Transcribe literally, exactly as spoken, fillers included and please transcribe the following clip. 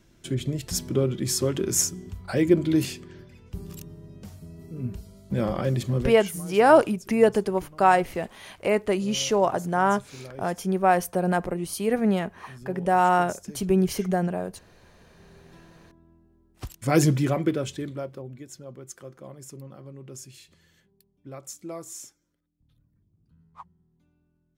Natürlich nicht. Das bedeutet, ich sollte es eigentlich... Ja, eigentlich mal сделал, и ты от этого в кайфе. Это еще одна а, теневая сторона продюсирования, когда тебе не всегда нравится. Ich weiß nicht, ob die Rampe da stehen bleibt, darum geht es mir aber jetzt gerade gar nicht, sondern einfach nur, dass ich Platz lasse.